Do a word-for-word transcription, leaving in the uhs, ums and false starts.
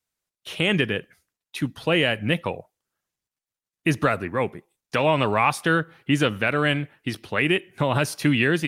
candidate to play at nickel is Bradley Roby. Still on the roster. He's a veteran. He's played it the last two years.